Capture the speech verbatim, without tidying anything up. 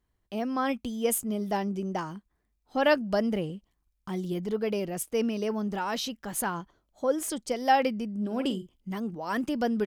MRTS. ನಿಲ್ದಾಣ್ದಿಂದ ಹೊರಗ್ ಬಂದ್ರೆ ಅಲ್ಲ್ ಎದ್ರುಗಡೆ ರಸ್ತೆ ಮೇಲೆ ಒಂದ್ರಾಶಿ ಕಸ, ಹೊಲ್ಸು ಚೆಲ್ಲಾಡಿದ್ದಿದ್ ನೋಡಿ ನಂಗ್ ವಾಂತಿ ಬಂದ್ಬಿಡ್ತು.